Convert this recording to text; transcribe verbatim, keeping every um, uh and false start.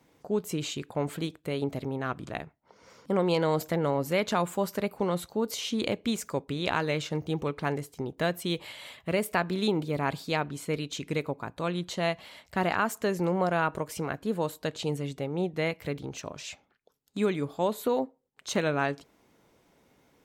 persecuții și conflicte interminabile. În o mie nouă sute nouăzeci au fost recunoscuți și episcopii aleși în timpul clandestinității, restabilind ierarhia bisericii greco-catolice, care astăzi numără aproximativ o sută cincizeci de mii de credincioși. Iuliu Hosu, celălalt